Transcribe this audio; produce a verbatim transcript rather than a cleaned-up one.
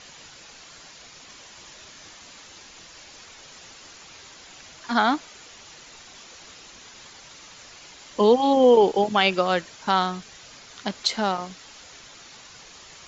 हाँ। ओ oh my God, हाँ। अच्छा।